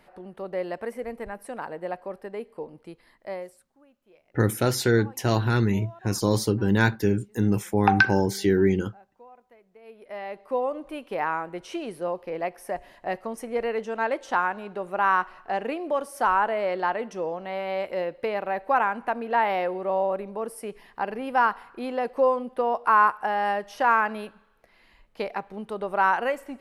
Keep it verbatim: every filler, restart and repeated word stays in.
appunto del presidente nazionale della Corte dei Conti. Eh, Professor Telhami has also been active in the foreign policy arena. Eh, Conti, che ha deciso che l'ex eh, consigliere regionale Ciani dovrà eh, rimborsare la regione eh, per quarantamila euro. Rimborsi, arriva il conto a eh, Ciani, che appunto dovrà restituire